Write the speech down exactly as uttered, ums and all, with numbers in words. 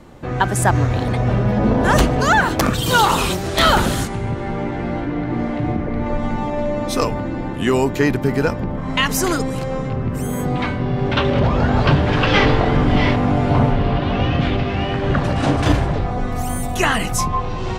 of a submarine. So, you okay to pick it up? Absolutely. Got it.